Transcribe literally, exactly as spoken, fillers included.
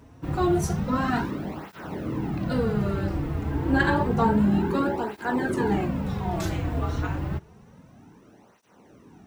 ก็รู้สึกว่าเออณอารมณ์ตอนนี้ก็ตอนนี้ก็น่าจะแรงพอแล้วอะค่ะ